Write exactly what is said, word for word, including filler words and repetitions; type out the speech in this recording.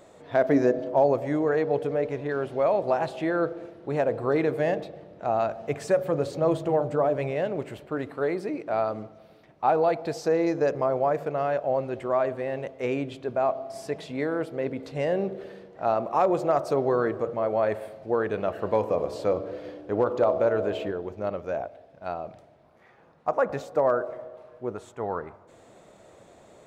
Happy that all of you were able to make it here as well. Last year we had a great event, uh, except for the snowstorm driving in, which was pretty crazy. Um, I like to say that my wife and I on the drive-in aged about six years, maybe ten. Um, I was not so worried, but my wife worried enough for both of us. So it worked out better this year with none of that. Um, I'd like to start with a story.